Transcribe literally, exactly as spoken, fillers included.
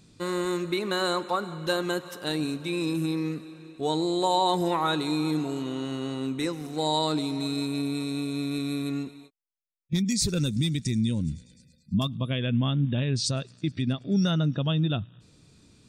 بما قدمت أيديهم والله عليم بالظالمين. Hindi sila nagmimitin yon magpakailanman dahil sa ipinauna ng kamay nila.